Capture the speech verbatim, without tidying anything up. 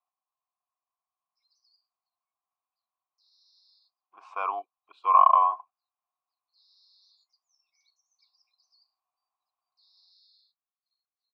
الصاروخ بسرعة.